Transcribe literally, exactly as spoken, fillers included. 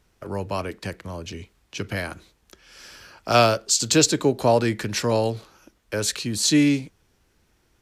robotic technology, Japan. Uh, statistical quality control, S Q C,